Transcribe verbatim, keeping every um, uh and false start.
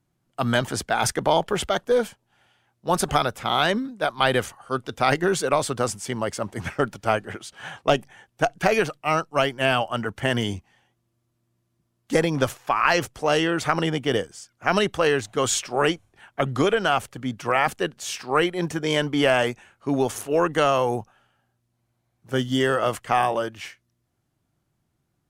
a Memphis basketball perspective. Once upon a time, that might have hurt the Tigers. It also doesn't seem like something that hurt the Tigers. Like, t- Tigers aren't right now under Penny getting the five players. How many do you think it is? How many players go straight, are good enough to be drafted straight into the N B A who will forego the year of college